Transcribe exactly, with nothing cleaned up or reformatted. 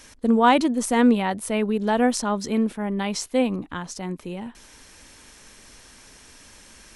Then why did the Psammead say we'd let ourselves in for a nice thing? Asked Anthea.